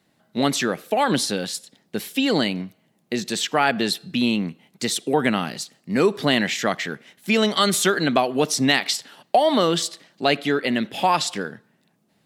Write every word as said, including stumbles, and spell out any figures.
Once you're a pharmacist, the feeling is described as being disorganized, no plan or structure, feeling uncertain about what's next, almost like you're an imposter